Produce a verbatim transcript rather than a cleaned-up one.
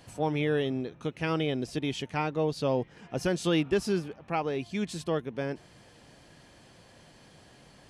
perform here in Cook County and the city of Chicago. So essentially, this is probably a huge historic event.